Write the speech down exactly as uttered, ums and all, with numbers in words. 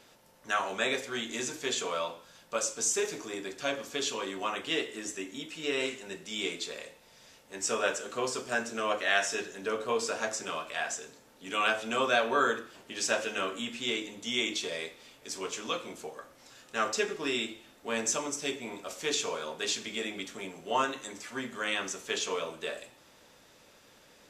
Now, omega three is a fish oil, but specifically the type of fish oil you want to get is the E P A and the D H A. And so that's eicosapentaenoic acid and docosahexaenoic acid. You don't have to know that word, you just have to know E P A and D H A is what you're looking for. Now, typically when someone's taking a fish oil, they should be getting between one and three grams of fish oil a day.